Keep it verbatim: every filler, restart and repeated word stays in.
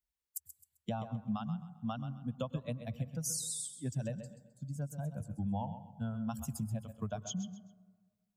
Ja, und Mann, Mann mit Doppel-N erkennt das ihr Talent zu dieser Zeit, also Gaumont, äh, macht sie zum Head of Production.